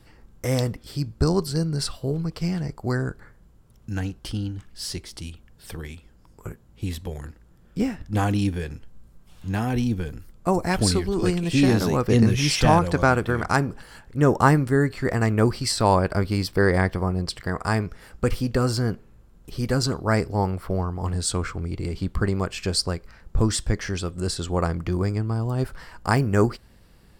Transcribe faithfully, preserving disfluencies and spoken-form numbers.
And he builds in this whole mechanic where... nineteen sixty-three. What? He's born. Yeah. Not even. Not even. Oh, absolutely, like, in the shadow of it. And he's talked about it very much. I'm, no, I'm very curious, and I know he saw it. Okay, he's very active on Instagram. I'm, but he doesn't, he doesn't write long form on his social media. He pretty much just like posts pictures of this is what I'm doing in my life. I know